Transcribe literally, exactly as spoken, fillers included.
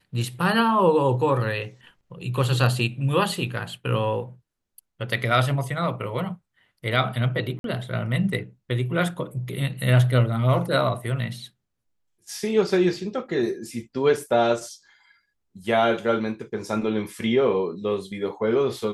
dispara o, o corre y cosas así, muy básicas, pero, pero te quedabas emocionado, pero bueno, era, eran películas realmente, películas co- que- en las que el ordenador te daba opciones. Sí, o sea, yo siento que si tú estás ya realmente pensándolo en frío, los videojuegos son